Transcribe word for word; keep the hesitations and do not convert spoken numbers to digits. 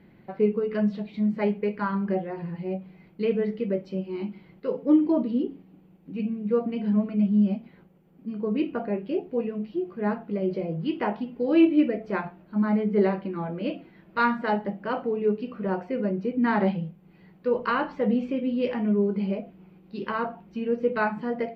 फिर कोई construction site पे काम कर रहा है, लेबर्स के बच्चे हैं, तो उनको भी जिन जो अपने घरों में नहीं है उनको भी पकड़ के पोलियो की खुराक पिलाई जाएगी, ताकि कोई भी बच्चा हमारे ज़िला किन्नौर में पाँच साल तक का पोलियो की खुराक से वंचित ना रहे। तो आप सभी से भी ये अनुरोध है कि आप जीरो से पाँच साल तक